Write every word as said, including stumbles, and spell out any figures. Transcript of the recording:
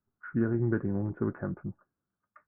schwierigen Bedingungen zu bekämpfen.